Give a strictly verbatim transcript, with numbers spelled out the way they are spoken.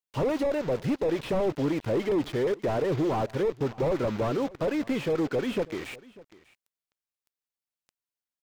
હવે જ્યારે બધી પરીક્ષાઓ પૂરી થઈ ગઈ છે ત્યારે હું આખરે ફૂટબોલ રમવાનું ફરીથી શરૂ કરી શકીશ.